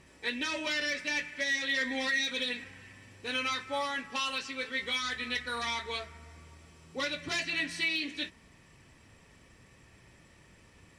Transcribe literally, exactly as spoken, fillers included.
And nowhere is that failure more evident than in our foreign policy with regard to Nicaragua, where the President seems to